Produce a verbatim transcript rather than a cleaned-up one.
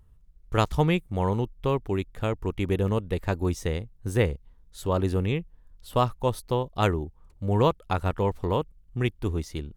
প্ৰাথমিক মৰণোত্তৰ পৰীক্ষাৰ প্ৰতিবেদনত দেখা গৈছে যে ছোৱালীজনীৰ শ্বাসকষ্ট আৰু মূৰত আঘাতৰ ফলত মৃত্যু হৈছিল।